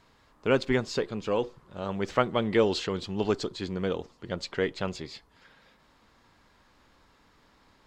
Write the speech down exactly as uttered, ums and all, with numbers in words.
The Reds began to take control, and with Frank Van Gils showing some lovely touches in the middle, began to create chances.